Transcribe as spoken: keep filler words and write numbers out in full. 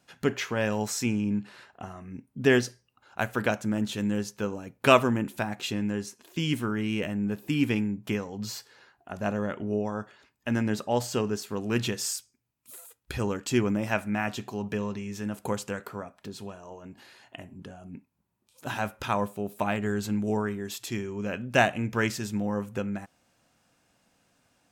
betrayal scene. Um, there's, I forgot to mention, there's the like government faction, there's thievery and the thieving guilds uh, that are at war. And then there's also this religious pillar too, and they have magical abilities. And of course they're corrupt as well. And, and, um, have powerful fighters and warriors too, that, that embraces more of the ma-